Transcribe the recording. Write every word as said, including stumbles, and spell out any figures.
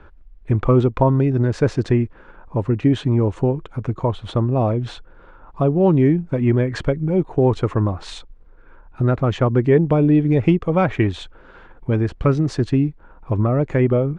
impose upon me the necessity of reducing your fort at the cost of some lives, I warn you that you may expect no quarter from us, and that I shall begin by leaving a heap of ashes where this pleasant city of Maracaibo